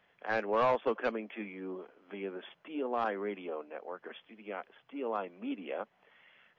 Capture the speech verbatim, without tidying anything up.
And we're also coming to you via the Steel Eye Radio Network, or Steel Eye Media.